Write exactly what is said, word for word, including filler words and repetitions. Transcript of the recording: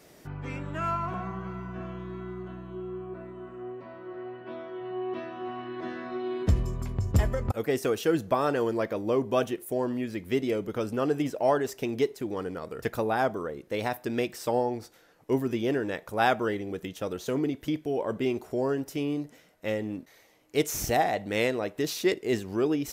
Okay, so it shows Bono in like a low-budget foreign music video because none of these artists can get to one another to collaborate. They have to make songs over the internet, collaborating with each other. So many people are being quarantined, and it's sad, man. Like, this shit is really